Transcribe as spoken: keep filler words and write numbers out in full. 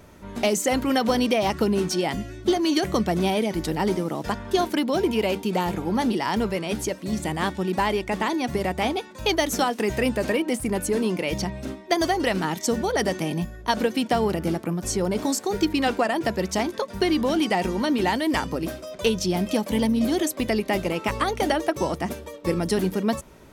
È sempre una buona idea con Aegean. La miglior compagnia aerea regionale d'Europa ti offre voli diretti da Roma, Milano, Venezia, Pisa, Napoli, Bari e Catania per Atene e verso altre trentatré destinazioni in Grecia. Da novembre a marzo vola ad Atene. Approfitta ora della promozione con sconti fino al quaranta per cento per i voli da Roma, Milano e Napoli. Aegean ti offre la migliore ospitalità greca anche ad alta quota. Per maggiori informazioni